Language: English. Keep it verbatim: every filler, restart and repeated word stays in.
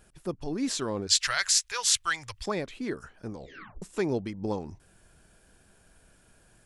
If the police are on his tracks, they'll spring the plant here, and the whole thing will be blown.